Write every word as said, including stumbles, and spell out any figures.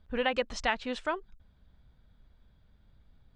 Who did I get the statues from?